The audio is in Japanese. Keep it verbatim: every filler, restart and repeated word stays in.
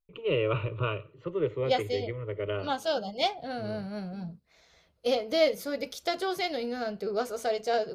的には、まあ、外で育ってきた生き物だから。まあそうだね。うんうんうんうん。え、で、それで北朝鮮の犬なんて噂されちゃ